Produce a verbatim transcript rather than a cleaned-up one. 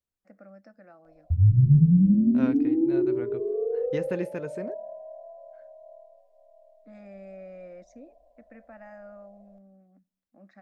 Te prometo que lo hago yo. Ah, ok, no te preocupes. ¿Ya está lista la cena? Eh, sí, he preparado un, un